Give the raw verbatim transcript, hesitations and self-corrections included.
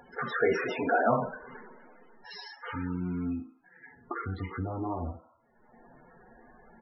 부츠가 있으신가요? 음, 그래도 그나마